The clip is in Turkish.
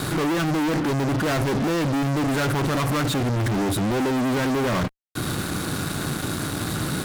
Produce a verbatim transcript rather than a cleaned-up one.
yanında yepyeni bir kıyafetle düğünde güzel fotoğraflar çekilmiş oluyorsun. Böyle bir güzelliği de var.